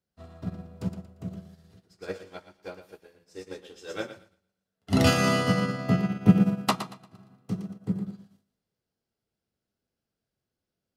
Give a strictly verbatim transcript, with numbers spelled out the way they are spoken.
Das gleiche mache ich gerne für den C Major sieben.